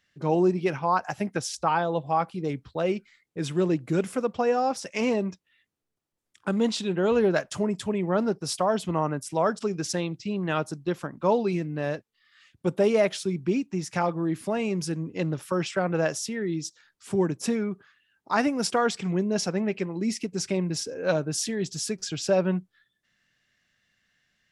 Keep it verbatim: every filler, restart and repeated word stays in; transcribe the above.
goalie to get hot. I think the style of hockey they play is really good for the playoffs. And I mentioned it earlier, that twenty twenty run that the Stars went on, it's largely the same team. Now it's a different goalie in net, but they actually beat these Calgary Flames in, in the first round of that series, four to two. I think the Stars can win this. I think they can at least get this game to uh, the series to six or seven.